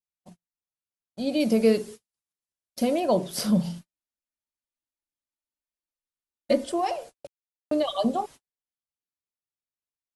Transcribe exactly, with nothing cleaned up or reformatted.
일이 되게 재미가 없어. 애초에 그냥 안정,